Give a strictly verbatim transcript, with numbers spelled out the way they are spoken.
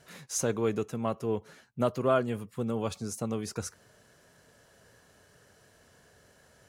segway do tematu naturalnie wypłynął właśnie ze stanowiska